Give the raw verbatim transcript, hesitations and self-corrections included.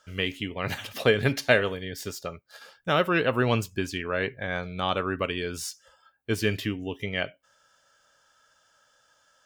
make you learn how to play an entirely new system. Now, every everyone's busy, right? And not everybody is is into looking at